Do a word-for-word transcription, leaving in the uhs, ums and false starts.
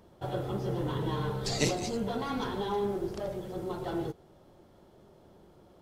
خمسة معنا ربما معناه أن الأستاذ الخدمة كاملة